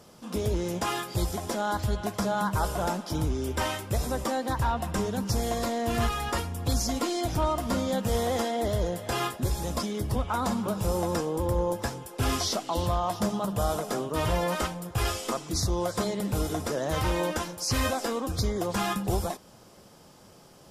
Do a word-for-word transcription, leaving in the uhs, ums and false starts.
حدكتا حدكتا عفرانكي دحبكا عبرنتي إزري حرية لكنكي كو عنبحو إن شاء الله مرضى عررو ربي سوحير العرقادو سير عربتيو وبح